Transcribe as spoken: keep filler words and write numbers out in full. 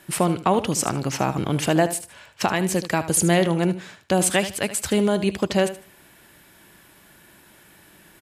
von Autos angefahren und verletzt. Vereinzelt gab es Meldungen, dass Rechtsextreme die Proteste